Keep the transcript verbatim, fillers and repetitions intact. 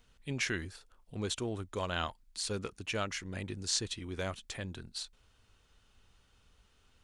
In truth, almost all had gone out, so that the judge remained in the city without attendance.